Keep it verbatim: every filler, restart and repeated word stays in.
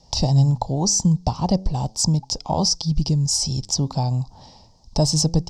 für einen großen Badeplatz mit ausgiebigem Seezugang. Das ist aber